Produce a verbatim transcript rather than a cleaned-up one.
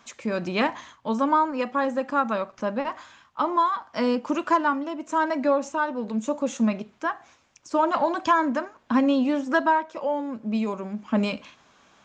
çıkıyor diye. O zaman yapay zeka da yok tabii. Ama e, kuru kalemle bir tane görsel buldum. Çok hoşuma gitti. Sonra onu kendim hani yüzde belki on bir yorum hani